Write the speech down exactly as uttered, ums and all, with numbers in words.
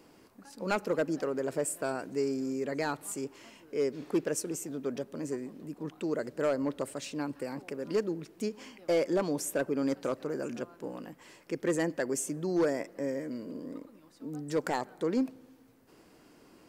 Un altro capitolo della festa dei ragazzi eh, qui presso l'Istituto Giapponese di Cultura, che però è molto affascinante anche per gli adulti, è la mostra Aquiloni e Trottole dal Giappone, che presenta questi due eh, giocattoli